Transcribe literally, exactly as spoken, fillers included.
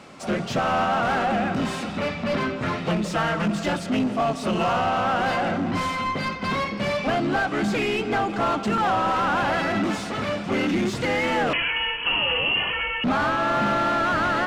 Chimes. When sirens just mean false alarms. When lovers heed no call to arms. Will you still mine?